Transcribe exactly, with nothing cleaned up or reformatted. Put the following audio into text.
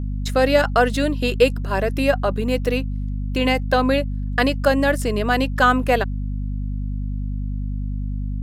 ऐश्वर्या अर्जुन ही एक भारतीय अभिनेत्री, तिणें तमिळ आनी कन्नड सिनेमांनी काम केलां.